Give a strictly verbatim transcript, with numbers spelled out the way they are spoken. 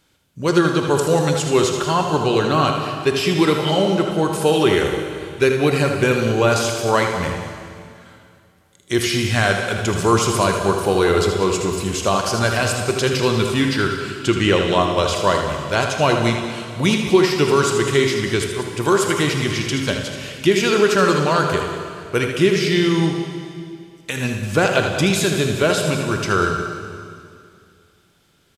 Whether the performance was comparable or not, that she would have owned a portfolio that would have been less frightening if she had a diversified portfolio as opposed to a few stocks, and that has the potential in the future to be a lot less frightening. That's why we we push diversification, because diversification gives you two things. It gives you the return of the market, but it gives you an inve- a decent investment return